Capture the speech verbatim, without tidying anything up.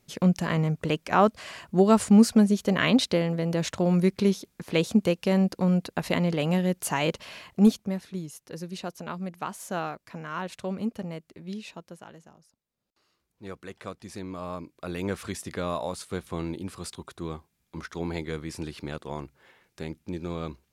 unter einem Blackout. Worauf muss man sich denn einstellen, wenn der Strom wirklich flächendeckend und für eine längere Zeit nicht mehr fließt? Also wie schaut es dann auch mit Wasser, Kanal, Strom, Internet, wie schaut das alles aus? Ja, Blackout ist eben äh, ein längerfristiger Ausfall von Infrastruktur. Am Strom hängt ja wesentlich mehr dran. Da hängt nicht nur